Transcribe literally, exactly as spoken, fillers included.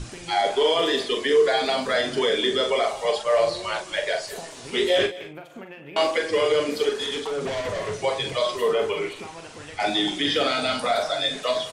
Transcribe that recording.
Our goal is to build Anambra into a livable and prosperous smart legacy. We aim on petroleum into the digital world of the fourth industrial revolution and envision Anambra as an industrial